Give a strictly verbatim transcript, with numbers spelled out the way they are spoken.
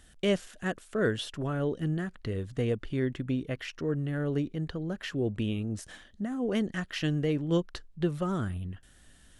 If, at first, while inactive, they appeared to be extraordinarily intellectual beings, now in action they looked divine.